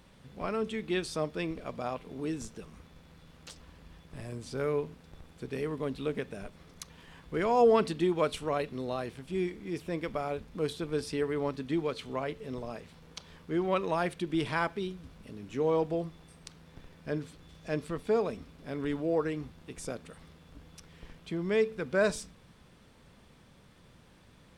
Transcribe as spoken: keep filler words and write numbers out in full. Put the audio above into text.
Why don't you give something about wisdom? And so today we're going to look at that. We all want to do what's right in life. If you, you think about it, most of us here, we want to do what's right in life. We want life to be happy and enjoyable and, and fulfilling and rewarding, et cetera. To make the best